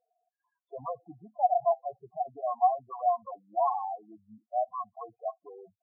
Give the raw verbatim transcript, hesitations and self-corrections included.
So Mercy, you got to help us to kind of get our minds around the why would you ever break up with